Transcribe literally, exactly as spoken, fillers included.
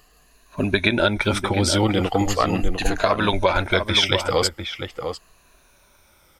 Von Beginn an griff Korrosion den Rumpf an, die Verkabelung war handwerklich schlecht aus.